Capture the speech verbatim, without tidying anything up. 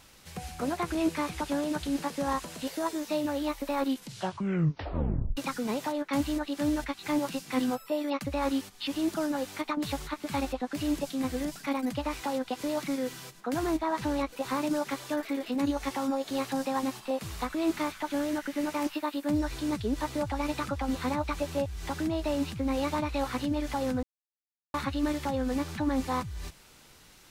この学園カースト上位の金髪は、実は偶性のいいやつであり、学園したくないという感じの自分の価値観をしっかり持っているやつであり、主人公の生き方に触発されて俗人的なグループから抜け出すという決意をする。この漫画はそうやってハーレムを拡張するシナリオかと思いきやそうではなくて、学園カースト上位のクズの男子が自分の好きな金髪を取られたことに腹を立てて、匿名で陰湿な嫌がらせを始めるというむ、始まるという胸クソ漫画。